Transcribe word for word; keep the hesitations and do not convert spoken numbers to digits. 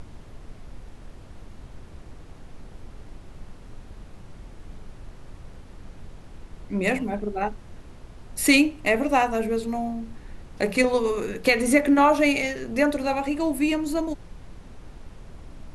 Mesmo, é verdade. Sim, é verdade. Às vezes não. Aquilo quer dizer que nós, em- dentro da barriga, ouvíamos a música.